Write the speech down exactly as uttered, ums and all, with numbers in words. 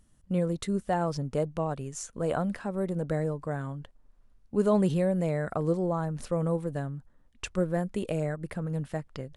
Nearly two thousand dead bodies lay uncovered in the burial ground, with only here and there a little lime thrown over them to prevent the air becoming infected.